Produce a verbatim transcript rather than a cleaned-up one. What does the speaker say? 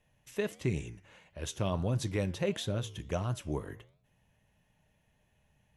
fifteen, as Tom once again takes us to God's Word.